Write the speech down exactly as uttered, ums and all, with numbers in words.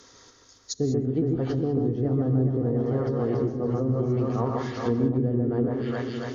Seule petite fraction de Germano-Canadiens sont les descendants d'immigrants venus de l'Allemagne.